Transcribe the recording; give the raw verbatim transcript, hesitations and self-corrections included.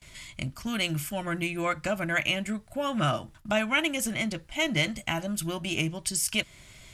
including former New York Governor Andrew Cuomo. By running as an independent, Adams will be able to skip